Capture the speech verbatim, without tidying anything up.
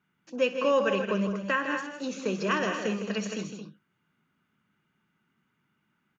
de cobre conectadas y selladas entre sí.